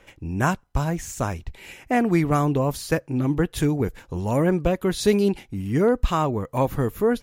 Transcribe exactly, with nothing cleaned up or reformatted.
Not by Sight. And we round off set number two with Lauren Becker singing Your Power of her first